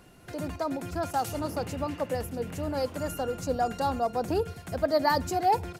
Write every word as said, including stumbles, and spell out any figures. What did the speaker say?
अतिरिक्त मुख्य शासन सचिव प्रेसमिट जून एक सरुछि लॉकडाउन अवधि एपटे राज्य में